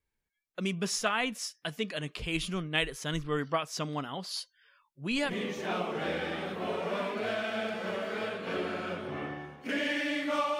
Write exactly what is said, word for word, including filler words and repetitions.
I mean, besides, I think, an occasional night at Sunny's where we brought someone else, we have... We shall reign forever and ever. King of